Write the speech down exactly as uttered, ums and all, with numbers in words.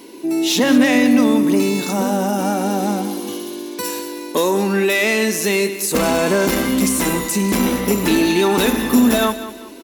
jamais n'oubliera. Oh, les étoiles qui scintillent, les millions de couleurs